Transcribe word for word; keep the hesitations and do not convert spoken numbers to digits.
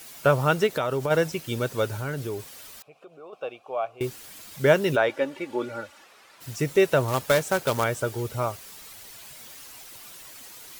तव्हांजे कारोबार जी क़ीमत वधाइण जो हिकु ॿियो तरीक़ो आहे ॿियनि इलाइक़नि खे ॻोल्हणु जिते तव्हां पैसा कमाए सघो था।